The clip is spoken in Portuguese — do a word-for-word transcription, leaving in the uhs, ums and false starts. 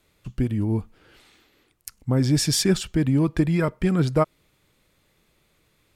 superior. Mas esse ser superior teria apenas dado